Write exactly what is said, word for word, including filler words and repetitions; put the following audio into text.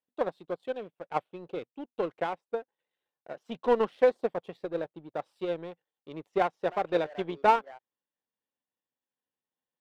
tutta la situazione affinché tutto il cast eh, si conoscesse, facesse delle attività assieme, iniziasse a fare delle attività.